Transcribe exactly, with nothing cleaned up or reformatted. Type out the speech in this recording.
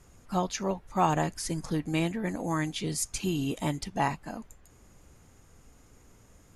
Cultural products include mandarin oranges, tea, and tobacco.